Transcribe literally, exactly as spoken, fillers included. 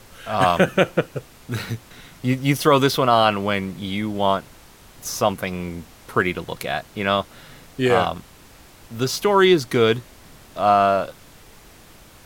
Um, you you throw this one on when you want something pretty to look at, you know? Yeah. Um, the story is good. Uh,